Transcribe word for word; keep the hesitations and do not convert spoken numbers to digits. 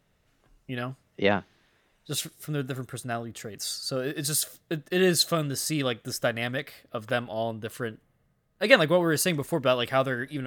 You know? Yeah. Just from their different personality traits. So it's just, it, it is fun to see like this dynamic of them all in different, again, like what we were saying before about like how they're even